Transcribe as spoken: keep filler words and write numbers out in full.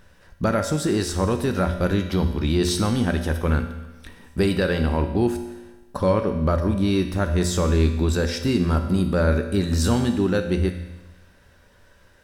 بر اساس اظهارات رهبر جمهوری اسلامی حرکت کنند. وی در این حال گفت کار بر روی طرح سال گذشته مبنی بر الزام دولت به